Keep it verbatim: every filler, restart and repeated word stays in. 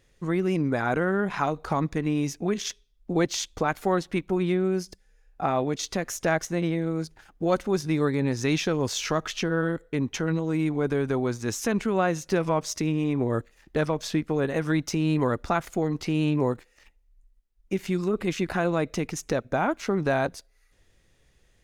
really matter how companies, which which platforms people used, uh, which tech stacks they used, what was the organizational structure internally, whether there was this centralized DevOps team or DevOps people in every team or a platform team, or if you look, if you kind of like take a step back from that,